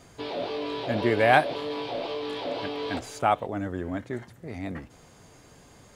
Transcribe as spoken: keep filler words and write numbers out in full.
And do that, and stop it whenever you want to. It's very handy.